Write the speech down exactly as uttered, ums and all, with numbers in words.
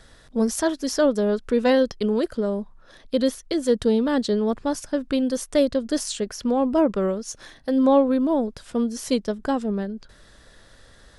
When such disorders prevailed in Wicklow, it is easy to imagine what must have been the state of districts more barbarous and more remote from the seat of government.